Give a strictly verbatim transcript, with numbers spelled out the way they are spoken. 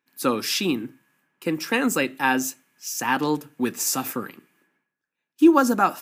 so Shin, can translate as saddled with suffering. He was about